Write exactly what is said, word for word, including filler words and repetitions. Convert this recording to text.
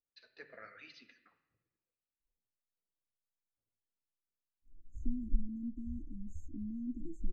Te para la logística, ¿no? Sí, realmente es muy interesante